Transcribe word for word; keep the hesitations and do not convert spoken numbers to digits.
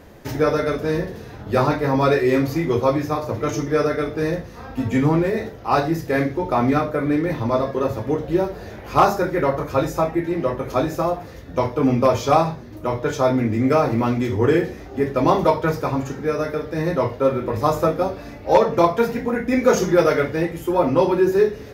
शुक्रिया अदा करते हैं यहाँ के हमारे एएमसी गोसावी साहब, सबका शुक्रिया अदा करते हैं कि जिन्होंने आज इस कैंप को कामयाब करने में हमारा पूरा सपोर्ट किया। खास करके डॉक्टर खालिद साहब की टीम, डॉक्टर खालिद साहब, डॉक्टर मुमताज शाह, डॉक्टर शारमिन डिंगा, हिमांगी घोड़े, ये तमाम डॉक्टर्स का हम शुक्रिया अदा करते हैं, डॉक्टर प्रसाद सर का और डॉक्टर्स की पूरी टीम का शुक्रिया अदा करते हैं कि सुबह नौ बजे से